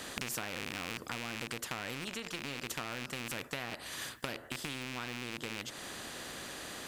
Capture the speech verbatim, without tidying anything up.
desire, you know, I wanted a guitar, and he did get me a guitar and things like that, but he wanted me to get an education.